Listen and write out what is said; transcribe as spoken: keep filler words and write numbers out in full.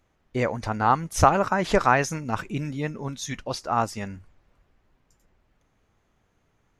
Er unternahm zahlreiche Reisen nach Indien und Südostasien.